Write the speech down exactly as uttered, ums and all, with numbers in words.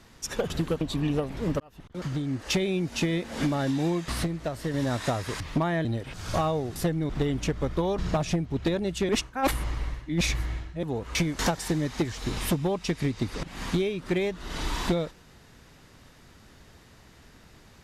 Știu că civilizați în trafic. Din ce în ce mai mult sunt asemenea cazuri. Mai ales au semnul de începător, mașini puternice, își evor și taximetriști, sub orice critică. Ei cred că